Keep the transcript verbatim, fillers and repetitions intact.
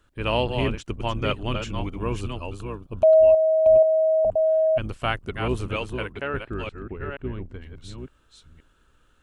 It all hinged upon that luncheon with Roosevelt, and the fact that Roosevelt had a character of doing things.